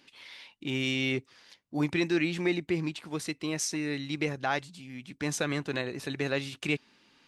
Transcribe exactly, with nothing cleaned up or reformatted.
E o empreendedorismo ele permite que você tenha essa liberdade de, de pensamento, né? Essa liberdade de criatividade